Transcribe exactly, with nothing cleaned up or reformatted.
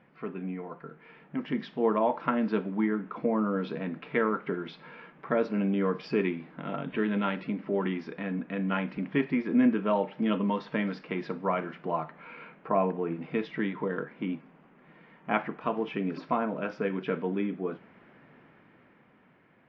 for the New Yorker, in which we explored all kinds of weird corners and characters present in New York City uh, during the nineteen forties and, and nineteen fifties, and then developed, you know, the most famous case of writer's block probably in history, where he, after publishing his final essay, which I believe was